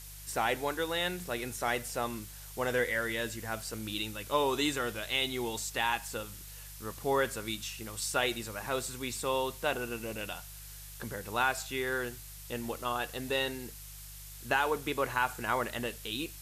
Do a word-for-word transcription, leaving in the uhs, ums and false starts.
inside Wonderland, like inside some one of their areas, you'd have some meeting like, oh, these are the annual stats of reports of each, you know, site. These are the houses we sold, da da da da da da, compared to last year and whatnot. And then that would be about half an hour and end at eight.